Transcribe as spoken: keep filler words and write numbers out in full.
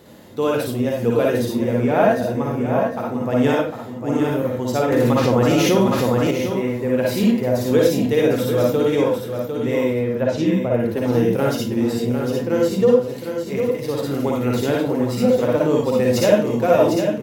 todas las unidades locales de seguridad vial, además vial, acompañar uno de los responsables de Mayo Amarillo, Mayo Amarillo de, de Brasil, que a su vez integra el observatorio de Brasil para los temas de tránsito y de seguridad de tránsito. Este, eso va a ser un encuentro nacional, como decía, tratando de potenciar en cada uno